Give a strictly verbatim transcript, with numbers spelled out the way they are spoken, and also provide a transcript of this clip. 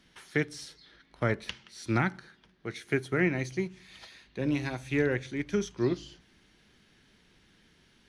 fits quite snug, which fits very nicely. Then you have here actually two screws.